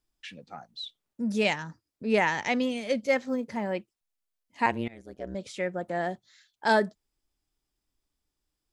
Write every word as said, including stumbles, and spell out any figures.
at times. Yeah, yeah. I mean, it definitely kind of like having her as like a mixture of like a, a